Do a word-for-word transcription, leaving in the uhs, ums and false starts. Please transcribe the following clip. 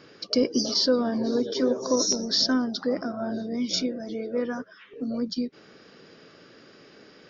Gifite igisobanuro cy'uko ubusanzwe abantu benshi barebera umujyi